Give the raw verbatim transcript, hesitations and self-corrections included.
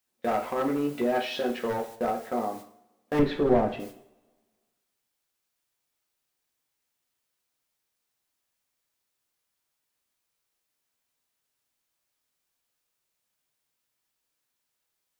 dot harmony dash central dot com. Thanks for watching.